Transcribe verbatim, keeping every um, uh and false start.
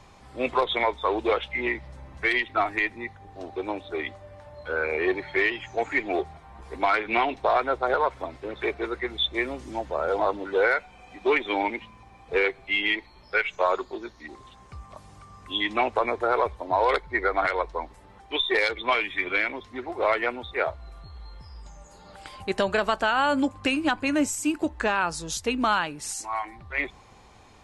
Um profissional de saúde, eu acho que fez na rede pública, não sei. É, ele fez, confirmou. Mas não está nessa relação. Tenho certeza que eles têm, não está. É uma mulher e dois homens é, que testaram positivos. E não está nessa relação. Na hora que estiver na relação do CIESB, nós iremos divulgar e anunciar. Então, Gravatá não tem apenas cinco casos, tem mais. Não, não tem